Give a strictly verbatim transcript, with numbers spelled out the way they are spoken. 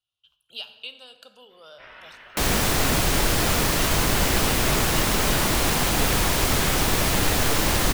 Ja, in de Kabul-rechtbank. Uh,